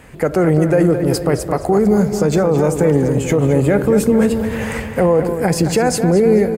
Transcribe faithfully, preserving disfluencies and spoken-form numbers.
который не дает мне спать спокойно. Сначала заставили, значит, черное зеркало снимать, вот, а сейчас мы